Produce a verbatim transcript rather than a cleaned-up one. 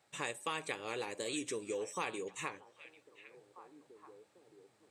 派发展而来的一种油画流派。